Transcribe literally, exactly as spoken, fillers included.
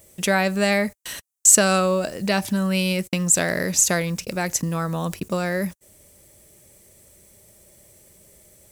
drive there. So definitely things are starting to get back to normal. People are